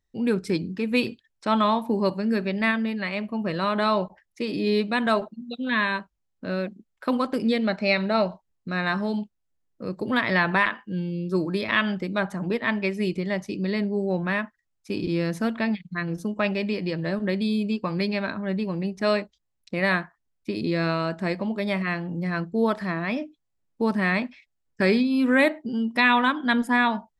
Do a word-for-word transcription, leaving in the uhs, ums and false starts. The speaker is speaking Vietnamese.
cũng điều chỉnh cái vị cho nó phù hợp với người Việt Nam, nên là em không phải lo đâu. Chị ban đầu cũng vẫn là ờ, không có tự nhiên mà thèm đâu, mà là hôm ờ, cũng lại là bạn ừm, rủ đi ăn, thế mà chẳng biết ăn cái gì, thế là chị mới lên Google Maps, chị ờ, search các nhà hàng xung quanh cái địa điểm đấy. Hôm đấy đi đi Quảng Ninh em ạ, hôm đấy đi Quảng Ninh chơi, thế là chị ờ, thấy có một cái nhà hàng nhà hàng cua Thái, cua Thái thấy rate cao lắm, năm sao.